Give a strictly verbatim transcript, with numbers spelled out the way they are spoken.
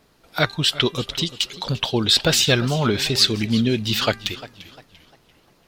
Acousto-Optique contrôle spatialement le faisceau lumineux diffracté.